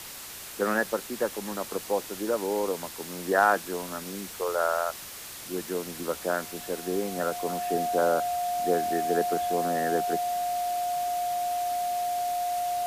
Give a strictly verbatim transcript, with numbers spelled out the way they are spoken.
che non è partita come una proposta di lavoro, ma come un viaggio, un amico, la, due giorni di vacanza in Sardegna, la conoscenza de, de, delle persone del presente.